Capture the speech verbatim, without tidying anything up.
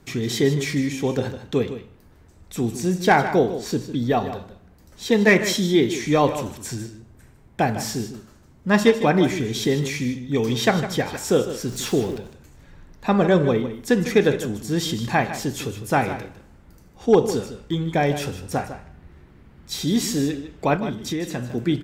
学先驱说得很对，组织架构是必要的，现代企业需要组织，但是那些管理学先驱有一项假设是错的，他们认为正确的组织形态是存在的，或者应该存在。其实管理阶层不必